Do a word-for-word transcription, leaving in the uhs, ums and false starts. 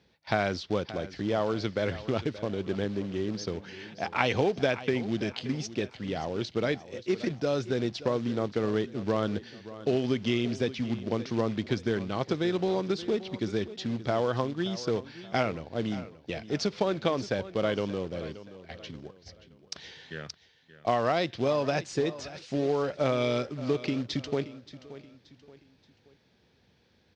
has what, like three hours of battery life on a demanding game. So I hope that thing would at least get three hours. But I, if it does, then it's probably not going to run all the games that you would want to run because they're not available on the Switch because they're too power hungry. So I don't know. I mean, yeah, it's a fun concept, but I don't know that it actually works. Yeah. All right. Well, that's it for uh, looking to twenty.